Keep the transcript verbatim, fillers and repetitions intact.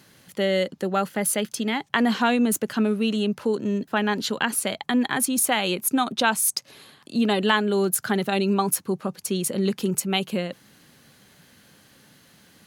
the, the welfare safety net. And a home has become a really important financial asset. And as you say, it's not just, you know, landlords kind of owning multiple properties and looking to make a